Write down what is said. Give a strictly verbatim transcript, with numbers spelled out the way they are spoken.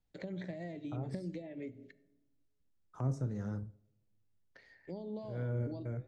مكان خيالي، مكان حصل جامد. حصل يا عم. والله والله. آه